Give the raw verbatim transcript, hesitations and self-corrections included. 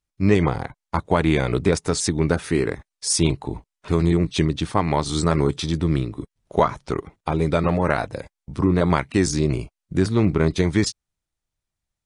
Neymar, aquariano desta segunda-feira. cinco. Reuniu um time de famosos na noite de domingo. quatro. Além da namorada, Bruna Marquezine, deslumbrante a investir.